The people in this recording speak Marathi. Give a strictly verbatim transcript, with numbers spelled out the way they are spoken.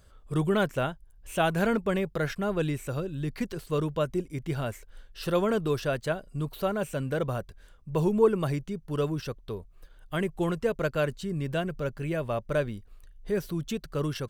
रुग्णाचा, साधारणपणे प्रश्नावलीसह लिखित स्वरूपातील इतिहास श्रवणदोषाच्या नुकसानासंदर्भात बहुमोल माहिती पुरवू शकतो आणि कोणत्या प्रकारची निदान प्रक्रिया वापरावी हे सूचित करू शकतो.